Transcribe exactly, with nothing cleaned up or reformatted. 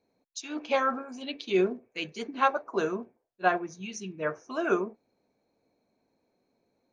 Two caribous in a queue, they didn't have a clue that I was using their flue.